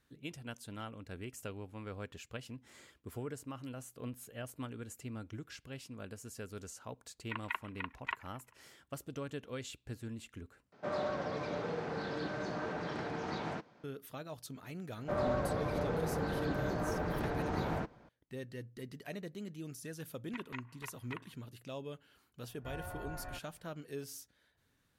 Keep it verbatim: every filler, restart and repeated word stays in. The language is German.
international unterwegs. Darüber wollen wir heute sprechen. Bevor wir das machen, lasst uns erstmal über das Thema Glück sprechen, weil das ist ja so das Hauptthema von dem Podcast. Was bedeutet euch persönlich Glück? Frage auch zum Eingang. Und ich glaube, das ist der, der, der, eine der Dinge, die uns sehr, sehr verbindet und die das auch möglich macht. Ich glaube, was wir beide für uns geschafft haben, ist